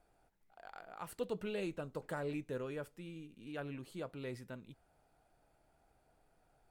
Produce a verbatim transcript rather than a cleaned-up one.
αυτό το play ήταν το καλύτερο ή αυτή η αλληλουχία plays ήταν